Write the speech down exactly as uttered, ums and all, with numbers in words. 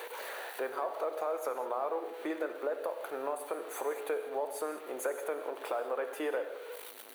Den Hauptanteil seiner Nahrung bilden Blätter, Knospen, Früchte, Wurzeln, Insekten und kleinere Tiere.